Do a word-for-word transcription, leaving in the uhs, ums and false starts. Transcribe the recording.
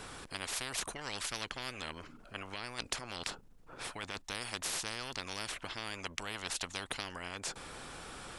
and a fierce quarrel fell upon them, and violent tumult, for that they had sailed and left behind the bravest of their comrades.